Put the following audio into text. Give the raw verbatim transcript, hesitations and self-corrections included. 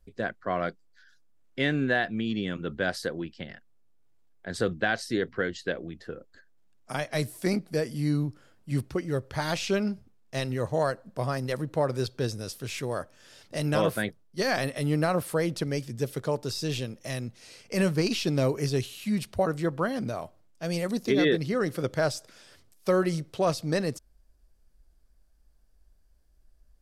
that product in that medium the best that we can. And so that's the approach that we took. I, I think that you you've put your passion and your heart behind every part of this business for sure. And not, oh, af- thank yeah. And, and you're not afraid to make the difficult decision. And innovation though is a huge part of your brand though. I mean, everything it I've is. been hearing for the past thirty plus minutes